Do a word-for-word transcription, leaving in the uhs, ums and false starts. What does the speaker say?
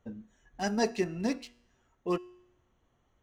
Am akken nekk ur